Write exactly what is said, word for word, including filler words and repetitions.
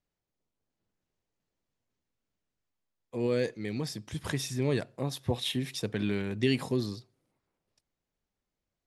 Ouais, mais moi, c'est plus précisément, il y a un sportif qui s'appelle euh, Derrick Rose.